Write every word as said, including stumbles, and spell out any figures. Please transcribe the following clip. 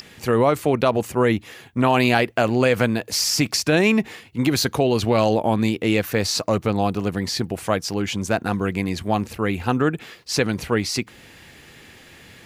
Through oh four three three, nine eight, one one, one six. You can give us a call as well on the E F S open line delivering simple freight solutions. That number again is one three hundred, seven three six.